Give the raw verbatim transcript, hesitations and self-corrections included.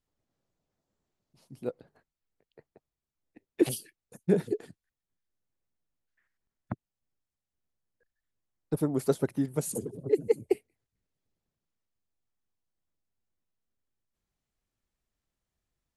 لا. ده في المستشفى كتير بس.